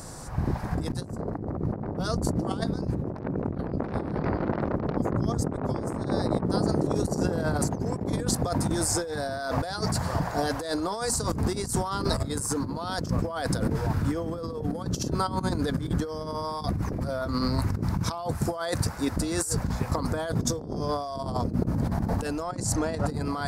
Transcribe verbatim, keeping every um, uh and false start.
it is belt driven, of course, because uh, it doesn't use uh, screw gears but use uh, belt. Uh, the noise of this one is much quieter. You will watch now in the video um, how quiet it is compared to uh, the noise made in my